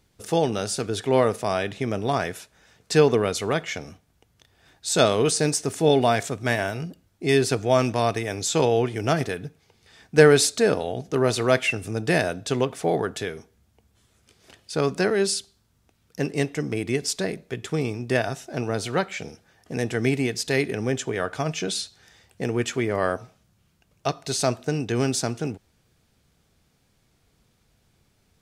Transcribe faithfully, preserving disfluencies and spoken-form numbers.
the fullness of his glorified human life till the resurrection. So, since the full life of man is of one body and soul united, there is still the resurrection from the dead to look forward to. So there is an intermediate state between death and resurrection, an intermediate state in which we are conscious, in which we are up to something, doing something.